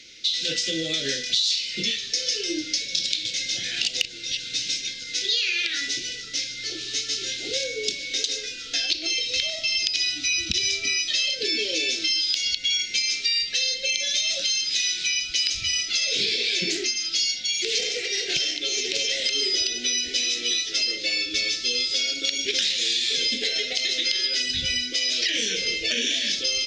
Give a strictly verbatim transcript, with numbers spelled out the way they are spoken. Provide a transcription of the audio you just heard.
That's the water.